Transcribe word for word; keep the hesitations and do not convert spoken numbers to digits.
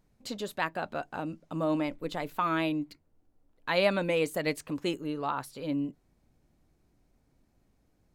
To just back up a, a, a moment, which I find, I am amazed that it's completely lost in